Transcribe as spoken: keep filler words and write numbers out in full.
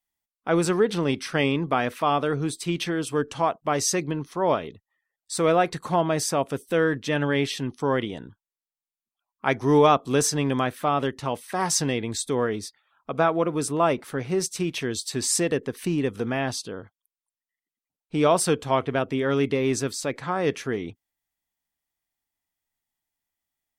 I was originally trained by a father whose teachers were taught by Sigmund Freud, so I like to call myself a third-generation Freudian. I grew up listening to my father tell fascinating stories about what it was like for his teachers to sit at the feet of the master. He also talked about the early days of psychiatry.